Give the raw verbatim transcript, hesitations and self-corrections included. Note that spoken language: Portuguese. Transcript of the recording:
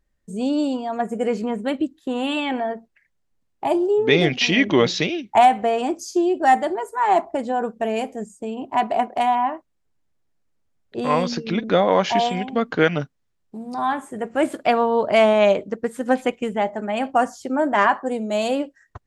umas igrejinhas bem pequenas. É Bem lindo antigo, também. assim? É bem antigo, é da mesma época de Ouro Preto, assim. É, é, é. Nossa, que E legal, eu acho isso muito é, bacana. nossa, depois eu, é, depois se você quiser também, eu posso te mandar por e-mail.